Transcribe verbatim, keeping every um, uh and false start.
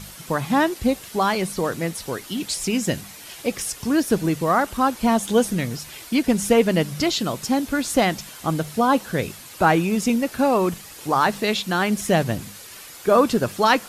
for hand-picked fly assortments for each season. Exclusively for our podcast listeners, you can save an additional ten percent on the Fly Crate by using the code fly fish ninety-seven. Go to the fly